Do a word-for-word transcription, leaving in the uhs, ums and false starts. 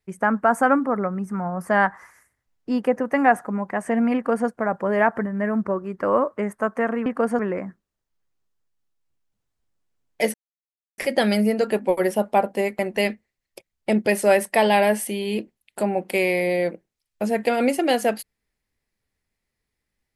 están, pasaron por lo mismo, o sea, y que tú tengas como que hacer mil cosas para poder aprender un poquito, está terrible, cosa horrible. Es que también siento que por esa parte gente empezó a escalar así como que, o sea, que a mí se me hace